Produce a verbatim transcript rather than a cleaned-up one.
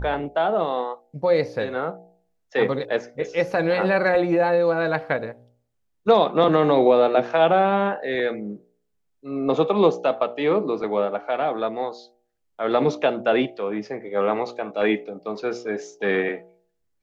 cantado. Puede ser. ¿Sí, no? Sí, ah, porque es, es, esa no ah. es la realidad de Guadalajara. No, no, no, no. Guadalajara, eh, nosotros los tapatíos, los de Guadalajara, hablamos, hablamos cantadito. Dicen que hablamos cantadito. Entonces, este,